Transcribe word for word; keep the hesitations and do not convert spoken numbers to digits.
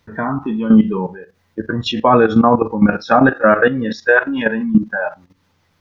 mercanti di ogni dove e principale snodo commerciale tra regni esterni e regni interni.